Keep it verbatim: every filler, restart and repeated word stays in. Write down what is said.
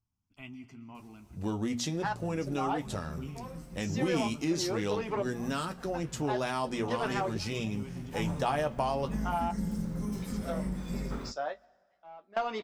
And you can model and we're reaching the point of no return, and we, Israel, we're not going to allow the Iranian regime a diabolical. Uh, uh, say, uh, Melanie.